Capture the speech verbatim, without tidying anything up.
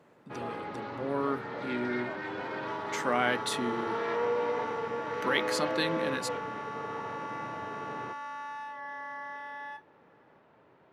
the, the more you try to break something and it's